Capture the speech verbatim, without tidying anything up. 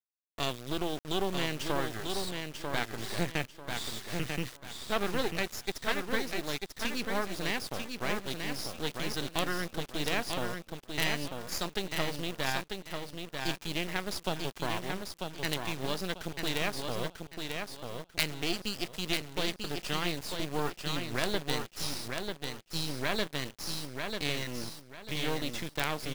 of little little man chargers, little man chargers back in the day. back in the day. No, but really, it's it's kind of crazy. Like, Tiki Barber's an asshole, right? Like he's like he's an utter and complete asshole. And something tells me that something tells me that if he didn't have a fumble problem, and if he wasn't a complete asshole, complete asshole, and maybe if he didn't play for the Giants, who were irrelevant, irrelevant, irrelevant, irrelevant in the early two thousands